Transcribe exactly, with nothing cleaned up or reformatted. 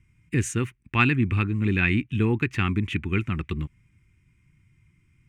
S F പല വിഭാഗങ്ങളിലായി ലോക ചാമ്പ്യൻഷിപ്പുകൾ നടത്തുന്നു.